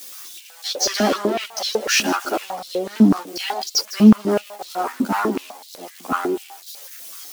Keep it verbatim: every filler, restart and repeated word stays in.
agira iyo yagiye gushaka ubumenyi mu byanditswe no kubanga mu Rwanda.